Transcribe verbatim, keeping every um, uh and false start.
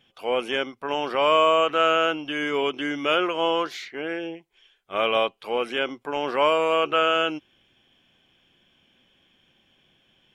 Troisième plongeade du haut du Melrocher. À la troisième plongeade